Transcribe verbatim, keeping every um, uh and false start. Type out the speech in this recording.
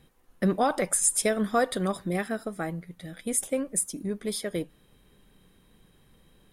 Im Ort existieren heute noch mehrere Weingüter, Riesling ist die übliche Rebsorte.